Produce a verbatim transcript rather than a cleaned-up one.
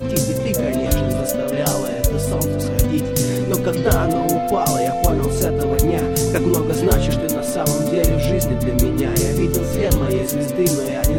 Тебе ты, конечно, заставляла это солнце сходить, но когда оно упало, я понял с этого дня, как много значишь ты на самом деле в жизни для меня. Я видел свет моей звезды, но я не